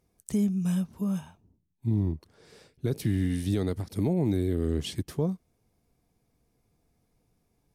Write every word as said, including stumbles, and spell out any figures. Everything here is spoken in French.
T'es ma voix. Mmh. Là, tu vis en appartement, on est euh, chez toi.